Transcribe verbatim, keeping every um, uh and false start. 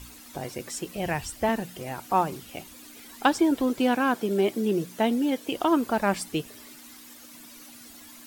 eräs tärkeä aihe. Asiantuntijaraatimme nimittäin mietti ankarasti,